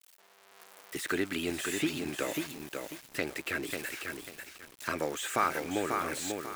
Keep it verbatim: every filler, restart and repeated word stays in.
Det skulle bli en fin dag, tänkte kaninen. Han var hos farmor och hans